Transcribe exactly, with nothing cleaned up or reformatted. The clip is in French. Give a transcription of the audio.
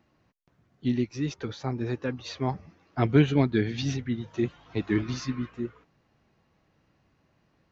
Il existe au sein des établissements un besoin de visibilité et de lisibilité.